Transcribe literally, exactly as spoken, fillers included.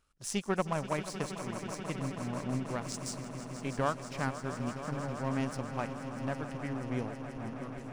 The secret of my wife's history is hidden in her own breasts, a dark chapter in the criminal romance of life, never to be revealed on earth.